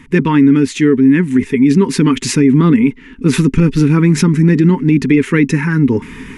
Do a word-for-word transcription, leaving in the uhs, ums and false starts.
they're buying the most durable in everything is not so much to save money as for the purpose of having something they do not need to be afraid to handle.